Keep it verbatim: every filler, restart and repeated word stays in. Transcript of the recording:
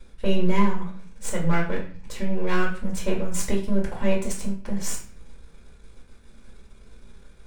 "Jane now," said Margaret, turning round from the table and speaking with quiet distinctness.